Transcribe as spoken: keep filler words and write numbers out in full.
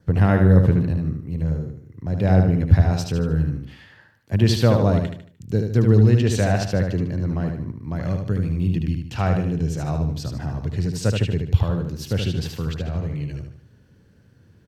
But how I grew up, and, and you know, my dad being a pastor, and I just felt like the the religious aspect and, and the, my my upbringing need to be tied into this album somehow, because it's such a big part of it, especially this first outing, you know.